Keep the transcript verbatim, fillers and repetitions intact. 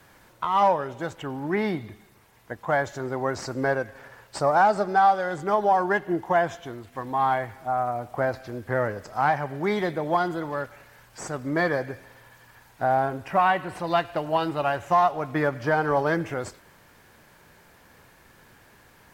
hours just to read the questions that were submitted. So as of now, there is no more written questions for my uh, question periods. I have weeded the ones that were submitted and tried to select the ones that I thought would be of general interest.